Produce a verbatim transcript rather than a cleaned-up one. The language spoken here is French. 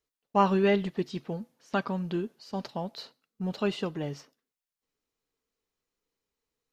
trois ruelle du Petit Pont, cinquante-deux, cent trente, Montreuil-sur-Blaise